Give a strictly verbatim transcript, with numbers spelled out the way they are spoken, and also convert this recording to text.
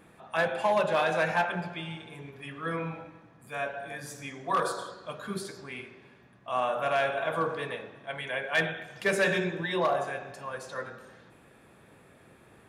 I apologize, I happen to be in the room that is the worst acoustically uh, that I've ever been in. I mean, I, I guess I didn't realize it until I started